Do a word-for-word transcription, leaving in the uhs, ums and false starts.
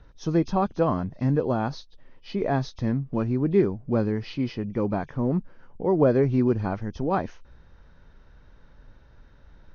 So they talked on, and at last she asked him what he would do, whether she should go back home, or whether he would have her to wife.